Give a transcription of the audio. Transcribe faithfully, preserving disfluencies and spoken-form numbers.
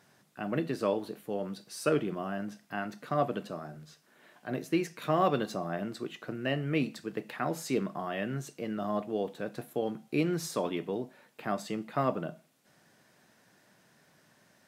And when it dissolves, it forms sodium ions and carbonate ions. And it's these carbonate ions which can then meet with the calcium ions in the hard water to form insoluble calcium carbonate.